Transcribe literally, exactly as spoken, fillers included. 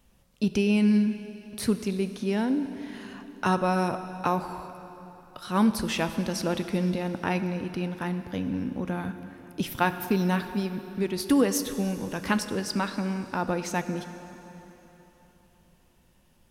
Ideen zu delegieren, aber auch Raum zu schaffen, dass Leute können deren eigene Ideen reinbringen. Oder ich frage viel nach, wie würdest du es tun oder kannst du es machen, aber ich sage nicht,